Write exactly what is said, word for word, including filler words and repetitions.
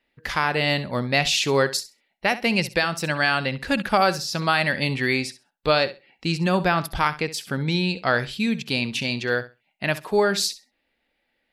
cotton or mesh shorts, that thing is bouncing around and could cause some minor injuries, but these no-bounce pockets for me are a huge game changer. And of course,